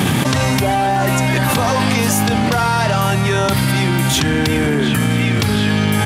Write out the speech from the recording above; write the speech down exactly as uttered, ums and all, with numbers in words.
Focus the pride on your future.